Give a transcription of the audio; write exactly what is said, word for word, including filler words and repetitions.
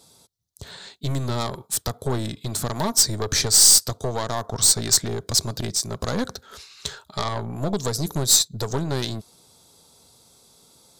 Именно в такой информации, вообще с такого ракурса, если посмотреть на проект, могут возникнуть довольно